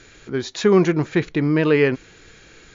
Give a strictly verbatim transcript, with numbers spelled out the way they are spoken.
There's two hundred fifty million